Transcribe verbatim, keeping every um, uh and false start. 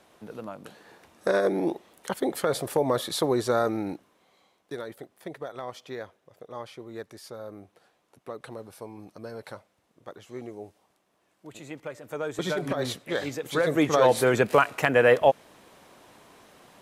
at the moment? Um, I think first and foremost, it's always, um, you know, you think, think about last year. I think last year we had this, um, the bloke come over from America about this renewal. Which is in place, and for those who don't know, yeah. for every job there is a black candidate.